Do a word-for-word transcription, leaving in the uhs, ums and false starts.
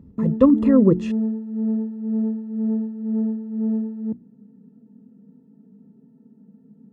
I don't care which.